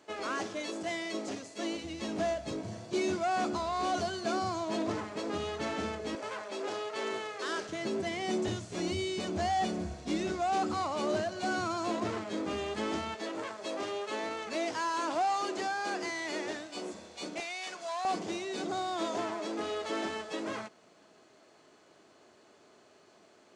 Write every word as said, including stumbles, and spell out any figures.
I can't stand to see that you are all alone. I can't stand to see that you are all alone. May I hold your hands and walk you home.